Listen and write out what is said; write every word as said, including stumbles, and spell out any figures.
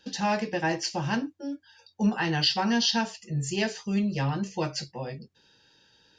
heutzutage bereits vorhanden, um einer Schwangerschaft in sehr frühen Jahren vorzubeugen.